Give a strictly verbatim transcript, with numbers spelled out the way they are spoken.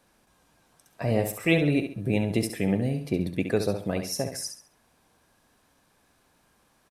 I have clearly been discriminated because of my sex.